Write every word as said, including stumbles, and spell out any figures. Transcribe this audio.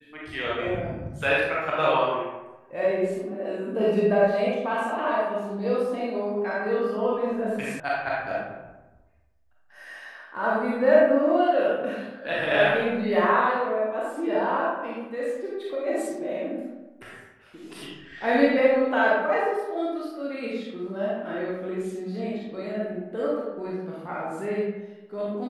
Aqui, ó. Sete para cada homem. É isso mesmo. Da, de- da gente passa a raiva, fala assim, meu Senhor, cadê os homens nessas. A vida é dura. Para É. quem viaja, vai passear, tem que ter esse tipo de conhecimento. Aí me perguntaram quais os pontos turísticos, né? Aí eu falei assim, gente, Goiânia tem tanta coisa para fazer que eu não